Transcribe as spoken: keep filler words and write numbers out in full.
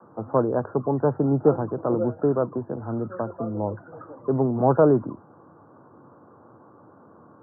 Sorry একশো পঞ্চাশের নিচে থাকে তাহলে বুঝতেই পারতেছেন হান্ড্রেড পার্সেন্ট লস। এবং মর্টালিটি